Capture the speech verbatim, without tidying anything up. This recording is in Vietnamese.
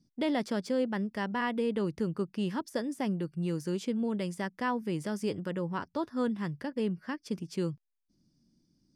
Đây là trò chơi bắn cá ba D đổi thưởng cực kỳ hấp dẫn, giành được nhiều giới chuyên môn đánh giá cao về giao diện và đồ họa tốt hơn hẳn các game khác trên thị trường.